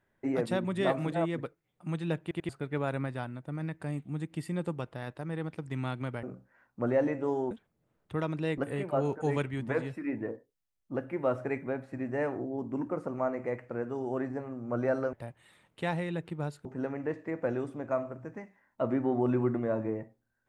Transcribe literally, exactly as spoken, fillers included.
ये अच्छा अभी मुझे नाम सुना मुझे है ये ब, मुझे लक्की भास्कर के बारे में जानना था। मैंने कहीं मुझे किसी ने तो बताया था, मेरे मतलब दिमाग में बैठ। आपने? मलयाली जो थोड़ा मतलब एक लक्की एक वो भास्कर एक ओवरव्यू वेब दीजिए। सीरीज है। लक्की भास्कर एक वेब सीरीज है, वो दुलकर सलमान एक एक्टर है जो ओरिजिनल मलयालम है क्या है ये लक्की भास्कर? फिल्म इंडस्ट्री है, पहले उसमें काम करते थे, अभी वो बॉलीवुड में आ गए हैं।